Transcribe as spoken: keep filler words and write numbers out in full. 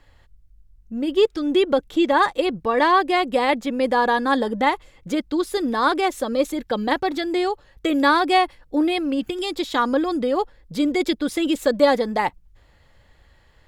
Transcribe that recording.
मिगी तुं'दी बक्खी दा एह् बड़ा गै गैर जिम्मेदाराना लगदा ऐ जे तुस ना गै समें सिर कम्मै पर जंदे ओ ते ना गै उ'नें मीटिङें च शामल होंदे ओ जिं'दे च तुसें गी सद्देआ जंदा ऐ।